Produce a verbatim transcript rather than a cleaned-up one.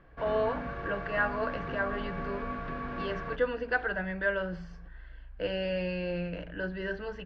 O lo que hago es que abro YouTube y escucho música, pero también veo los, eh, los videos musicales.